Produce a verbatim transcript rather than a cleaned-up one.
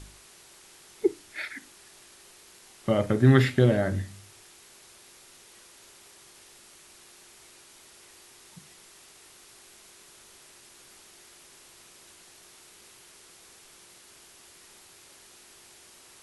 ف- فدي مشكلة يعني.